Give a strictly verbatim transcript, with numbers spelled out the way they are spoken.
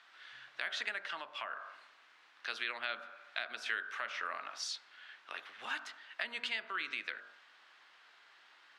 they're actually going to come apart because we don't have atmospheric pressure on us. You're like, what? And you can't breathe either.